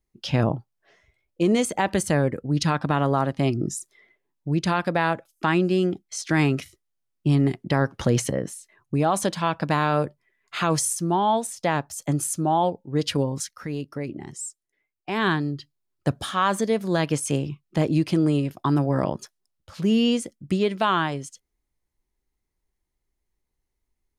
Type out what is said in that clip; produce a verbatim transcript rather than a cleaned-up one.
kill. In this episode, we talk about a lot of things. We talk about finding strength in dark places. We also talk about how small steps and small rituals create greatness, and the positive legacy that you can leave on the world. Please be advised